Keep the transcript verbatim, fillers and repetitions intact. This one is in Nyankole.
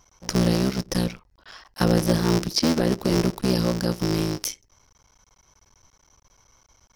Nitureeba orutaro abazahambuki barikwenda okwihaho gavumenti